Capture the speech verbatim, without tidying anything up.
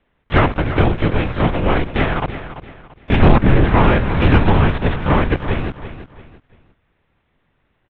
Jump and build your wings on the way down, in order to try and minimize this kind of thing.